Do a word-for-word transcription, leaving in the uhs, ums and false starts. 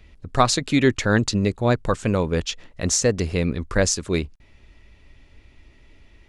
The prosecutor turned to Nikolai Parfenovich and said to him impressively,